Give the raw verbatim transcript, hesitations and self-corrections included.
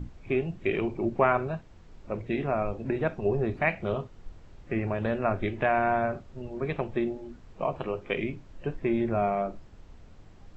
khiến Kiệu chủ quan đó, thậm chí là đi dắt mũi người khác nữa, thì mày nên là kiểm tra mấy cái thông tin đó thật là kỹ trước khi là